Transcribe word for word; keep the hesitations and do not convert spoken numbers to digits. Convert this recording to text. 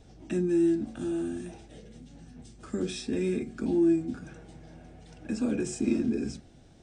and then I crocheted going, it's hard to see in this,